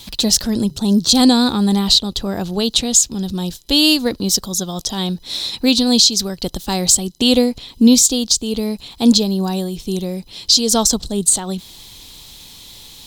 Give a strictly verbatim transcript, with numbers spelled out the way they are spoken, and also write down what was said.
Actress currently playing Jenna on the national tour of Waitress, one of my favorite musicals of all time. Regionally, she's worked at the Fireside Theater, New Stage Theater, and Jenny Wiley Theater. She has also played Sally